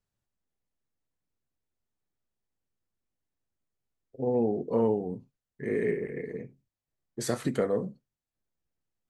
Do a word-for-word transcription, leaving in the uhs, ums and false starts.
Oh, oh. Eh, es África, ¿no?